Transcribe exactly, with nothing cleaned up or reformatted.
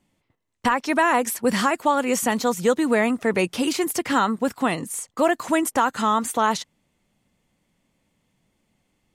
Pack your bags with high-quality essentials you'll be wearing for vacations to come with Quince. Go to quince dot com slash